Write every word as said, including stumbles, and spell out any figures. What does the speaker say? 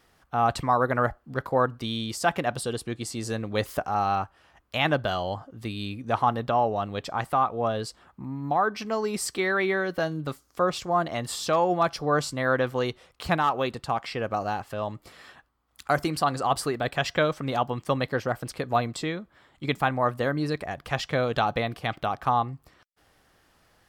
Uh, tomorrow we're going to re- record the second episode of Spooky Season with uh, Annabelle, the, the haunted doll one, which I thought was marginally scarier than the first one and so much worse narratively. Cannot wait to talk shit about that film. Our theme song is Obsolete by Keshko from the album Filmmakers Reference Kit Volume two. You can find more of their music at keshko dot bandcamp dot com.